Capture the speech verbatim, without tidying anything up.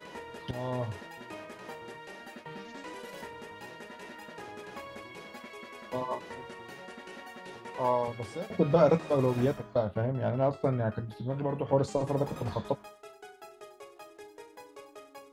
어. اه اه بس هي ممكن بقى رتب اولوياتك بقى، فاهم يعني؟ انا اصلا يعني كان في دماغي برضو حوار السفر ده، كنت مخطط